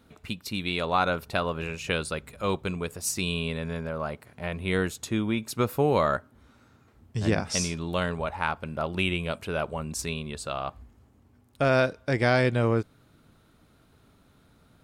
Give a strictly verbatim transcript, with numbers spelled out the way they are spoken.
peak T V, a lot of television shows like open with a scene and then they're like, and here's two weeks before. And, yes. And you learn what happened uh, leading up to that one scene you saw. Uh, a guy I know